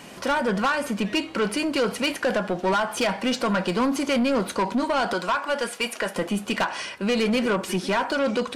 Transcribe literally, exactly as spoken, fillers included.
Трае до дваесет и пет проценти од светската популација, при што македонците не отскокнуваат од ваквата светска статистика, вели невропсихијаторот доктор